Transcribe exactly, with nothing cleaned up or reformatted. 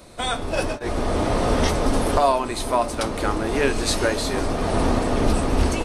Oh, and he's farted on camera. You're a disgrace, you.